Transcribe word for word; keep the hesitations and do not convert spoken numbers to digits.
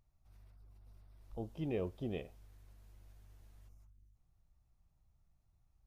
起きね起きね